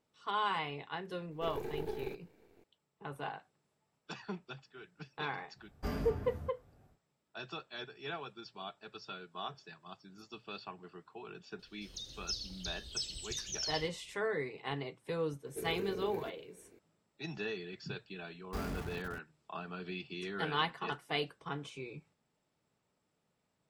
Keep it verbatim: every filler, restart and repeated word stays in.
Hi, I'm doing well, thank you. How's that? That's good. All right. That's good. I thought, you know what this mar- episode marks now, Martin? This is the first time we've recorded since we first met a few weeks ago. That is true, and it feels the same as always. Indeed, except, you know, you're over there and I'm over here. And, and I can't yeah. fake punch you.